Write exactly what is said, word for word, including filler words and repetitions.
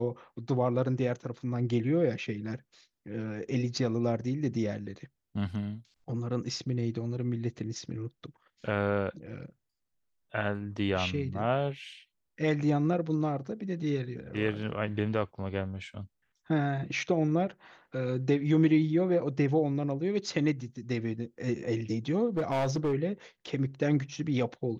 o duvarların diğer tarafından geliyor ya şeyler. E, Elysialılar değil de diğerleri. Hı hı. Onların ismi neydi? Onların milletin ismini unuttum. Ee, E, şeydi. Eldiyanlar. Eldiyanlar bunlar da bir de diğeri Diğeri, vardı. ay, benim de aklıma gelmiyor şu an. He, işte onlar e, dev, Yumiri yiyor ve o devi ondan alıyor ve çene di- devi e, elde ediyor ve ağzı böyle kemikten güçlü bir yapı oluyor.